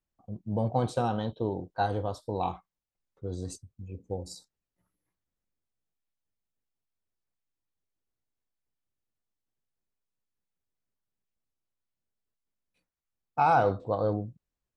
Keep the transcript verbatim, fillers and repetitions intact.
Um bom condicionamento cardiovascular para os exercícios de força. Ah, eu, eu